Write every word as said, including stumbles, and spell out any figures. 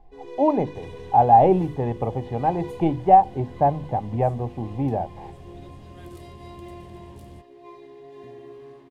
Únete a la élite de profesionales que ya están cambiando sus vidas.